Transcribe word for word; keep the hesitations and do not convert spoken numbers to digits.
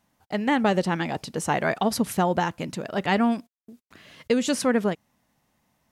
And then by the time I got to Decider, I also fell back into it. Like, I don't, it was just sort of like,